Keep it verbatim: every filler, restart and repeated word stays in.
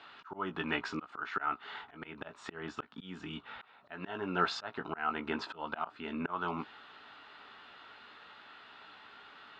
destroyed the Knicks in the first round and made that series look easy. And then in their second round against Philadelphia, no them